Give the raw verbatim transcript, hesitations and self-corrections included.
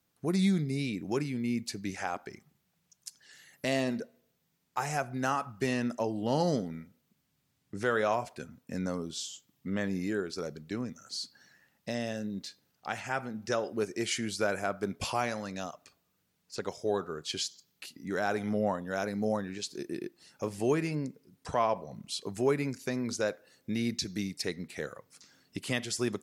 What do you need? What do you need to be happy? And I have not been alone very often in those many years that I've been doing this. And I haven't dealt with issues that have been piling up. It's like a hoarder. It's just you're adding more and you're adding more and you're just it, avoiding problems, avoiding things that need to be taken care of. You can't just leave a